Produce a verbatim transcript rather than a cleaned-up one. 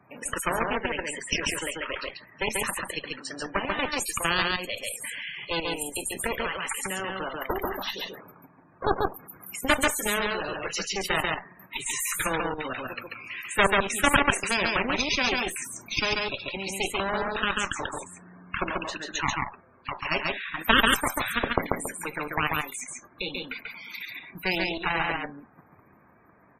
Exfoliating is just liquid. This has a pigment, and the way I describe this is it's a bit like snow globe. It's not a snow globe, but it is a it's a skull globe. So when you saw this here, when you shake it, shake it, can you see all the particles come up to the top? Okay, and that's what happens with the white ink. The um,